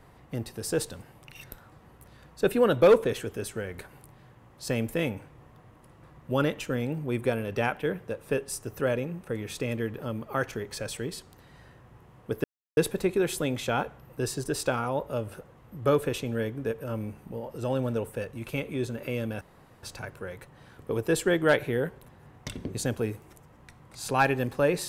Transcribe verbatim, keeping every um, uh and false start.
into the system. So if you want to bowfish with this rig, same thing. One inch ring, we've got an adapter that fits the threading for your standard um, archery accessories. With this particular slingshot, this is the style of bow fishing rig that um, well, is the only one that will fit. You can't use an A M S type rig. But with this rig right here, you simply slide it in place,